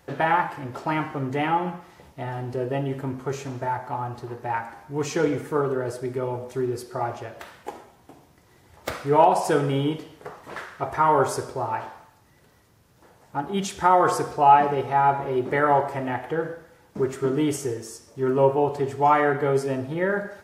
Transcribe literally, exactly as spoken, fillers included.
back and clamp them down, and uh, then you can push them back onto the back. We'll show you further as we go through this project. You also need a power supply. On each power supply they have a barrel connector which releases. Your low voltage wire goes in here,